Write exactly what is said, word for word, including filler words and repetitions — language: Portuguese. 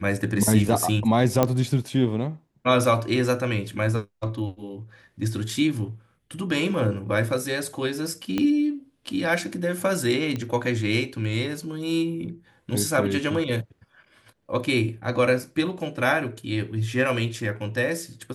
mais Mais, depressivo, a- assim. mais autodestrutivo, né? Mais auto, exatamente, mais autodestrutivo, tudo bem, mano. Vai fazer as coisas que, que acha que deve fazer, de qualquer jeito mesmo, e não se sabe o dia de Perfeito. amanhã. Ok, agora, pelo contrário, que geralmente acontece, tipo